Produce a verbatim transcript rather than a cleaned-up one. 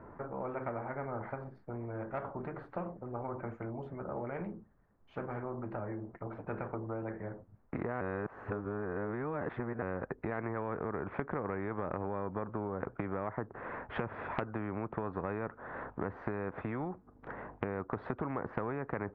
بقول لك على حاجة، أنا حاسس إن أخو ديكستر اللي هو كان في الموسم الأولاني شبه الواد بتاع يو، لو أنت تاخد بالك يعني. يعني سب- هو شبه يعني هو قر- الفكرة قريبة، هو برضو بيبقى واحد شاف حد بيموت وهو صغير. بس فيو آه، قصته المأساوية كانت